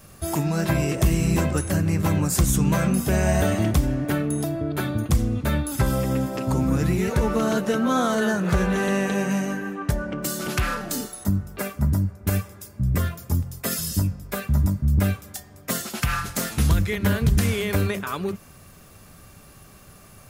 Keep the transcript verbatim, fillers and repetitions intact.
कुमारी आई बताने वा मस सुमन पे कुमारी उबाद मालंगने मगे नंग पियने आमु